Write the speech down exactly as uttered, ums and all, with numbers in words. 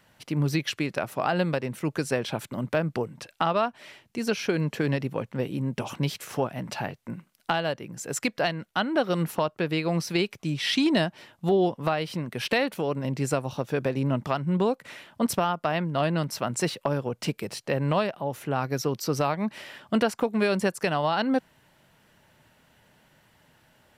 Die Musik spielt da vor allem bei den Fluggesellschaften und beim Bund. Aber diese schönen Töne, die wollten wir Ihnen doch nicht vorenthalten. Allerdings, es gibt einen anderen Fortbewegungsweg, die Schiene, wo Weichen gestellt wurden in dieser Woche für Berlin und Brandenburg, und zwar beim neunundzwanzig Euro Ticket, der Neuauflage sozusagen. Und das gucken wir uns jetzt genauer an mit